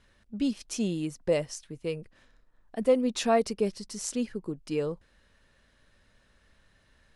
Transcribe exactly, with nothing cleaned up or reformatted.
Beef tea is best, we think, and then we try to get her to sleep a good deal.